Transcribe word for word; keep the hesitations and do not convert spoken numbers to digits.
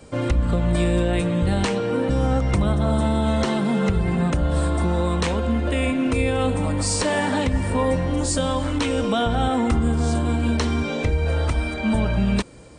Không như anh đã ước mơ của một tình yêu sẽ hạnh phúc giống như bao người.